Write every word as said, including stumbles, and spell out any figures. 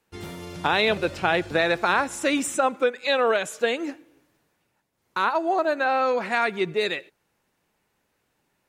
I am the type that if I see something interesting, I want to know how you did it.